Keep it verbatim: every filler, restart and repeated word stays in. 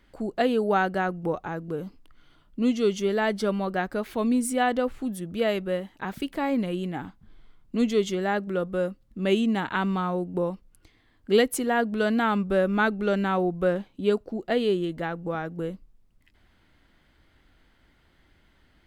ku eye woagagbɔ agbe. Nudzodzoe la dze mɔ gake fɔmizi aɖe ƒu du biae be afi kae nèyina. Nudzodzoe la gblɔ be meyina ameawo gbɔ. Ɣleti la gblɔ nam be magblɔ na wò be yeku eye yegagbɔ agbe.